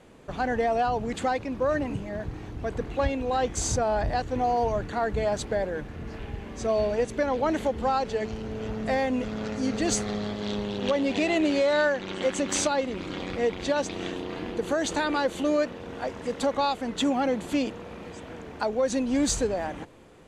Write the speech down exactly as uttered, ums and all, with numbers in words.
one hundred L L, which I can burn in here, but the plane likes uh, ethanol or car gas better. So it's been a wonderful project, and you just, when you get in the air, it's exciting. It just, the first time I flew it, I, it took off in two hundred feet. I wasn't used to that.